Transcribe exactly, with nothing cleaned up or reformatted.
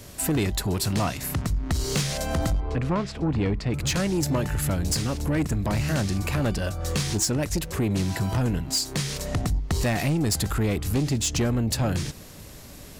Filia Tour to life. Advanced Audio take Chinese microphones and upgrade them by hand in Canada with selected premium components. Their aim is to create vintage German tone.